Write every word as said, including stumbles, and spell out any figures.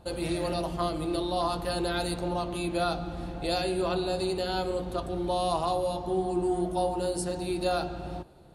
به والأرحام إن الله كان عليكم رقيبا يا أيها الذين آمنوا اتقوا الله وقولوا قولا سديدا